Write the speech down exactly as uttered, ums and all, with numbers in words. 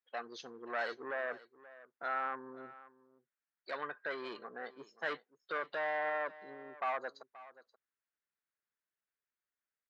transition গুলা এগুলো কেমন একটা মানে স্থায়িত্বটা পাওয়া যাচ্ছে পাওয়া যাচ্ছে